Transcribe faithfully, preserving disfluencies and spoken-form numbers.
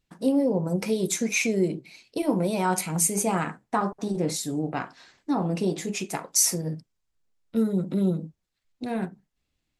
因为我们可以出去，因为我们也要尝试下道地的食物吧。那我们可以出去找吃。嗯嗯，那